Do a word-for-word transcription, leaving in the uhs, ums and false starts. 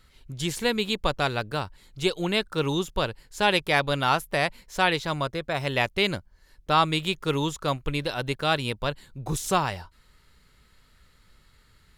जिसलै मिगी पता लग्गा जे उ'नें क्रूज़ पर साढ़े केबिन आस्तै साढ़े शा मते पैहे लैते न तां मिगी क्रूज़ कंपनी दे अधिकारियें पर गुस्सा आया।